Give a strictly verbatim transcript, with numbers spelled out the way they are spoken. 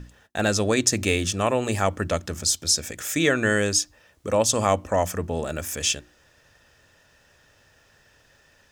and as a way to gauge not only how productive a specific fee earner is, but also how profitable and efficient.